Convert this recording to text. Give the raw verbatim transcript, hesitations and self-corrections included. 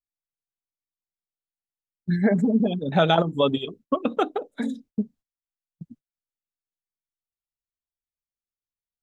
العالم فاضي.